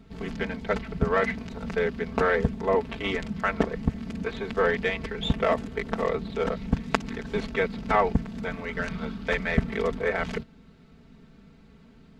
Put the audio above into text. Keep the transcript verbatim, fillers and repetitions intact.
We've been in touch with the Russians, and they've been very low-key and friendly. This is very dangerous stuff, because uh, if this gets out, then we are in the, they may feel that they have to